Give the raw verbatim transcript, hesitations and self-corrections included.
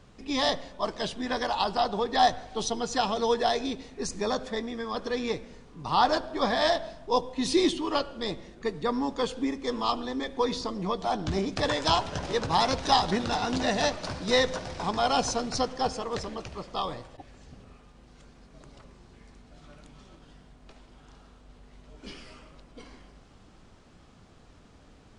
की है और कश्मीर अगर आजाद हो जाए तो समस्या हल हो जाएगी, इस गलत फहमी में मत रहिए। भारत जो है वो किसी सूरत में कि जम्मू कश्मीर के मामले में कोई समझौता नहीं करेगा। ये भारत का अभिन्न अंग है, ये हमारा संसद का सर्वसम्मत प्रस्ताव है।